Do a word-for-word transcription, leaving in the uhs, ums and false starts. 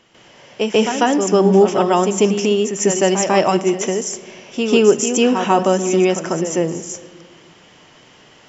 If funds were moved around simply to satisfy auditors, he would still harbour serious concerns.